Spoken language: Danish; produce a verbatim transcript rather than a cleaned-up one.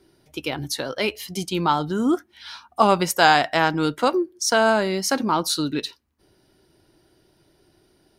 de gerne tørret af, fordi de er meget hvide, og hvis der er noget på dem, så, øh, så er det meget tydeligt.